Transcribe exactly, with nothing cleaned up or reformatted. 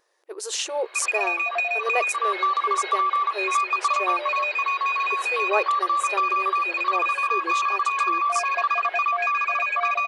It was a short scare, and the next moment he was again composed in his chair, with three white men standing over him in rather foolish attitudes.